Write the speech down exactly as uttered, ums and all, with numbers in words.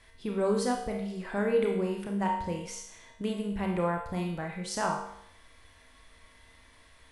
He rose up and he hurried away from that place, leaving Pandora playing by herself.